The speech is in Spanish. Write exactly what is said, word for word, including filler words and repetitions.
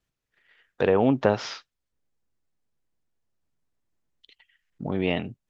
¿Preguntas? Muy bien.